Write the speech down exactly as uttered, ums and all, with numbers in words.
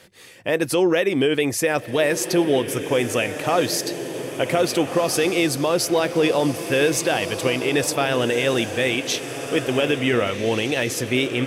And it's already moving southwest towards the Queensland coast. A coastal crossing is most likely on Thursday between Innisfail and Airlie Beach, with the Weather Bureau warning a severe impact